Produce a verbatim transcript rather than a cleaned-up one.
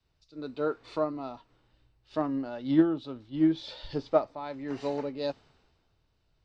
in the dirt from uh, from uh, years of use. It's about five years old, I guess.